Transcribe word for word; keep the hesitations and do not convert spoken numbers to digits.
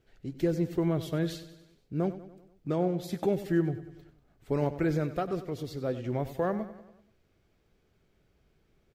e que as informações não, não se confirmam. Foram apresentadas para a sociedade de uma forma